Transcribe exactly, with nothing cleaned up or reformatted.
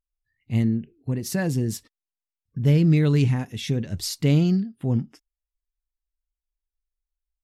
And what it says is they merely ha- should abstain from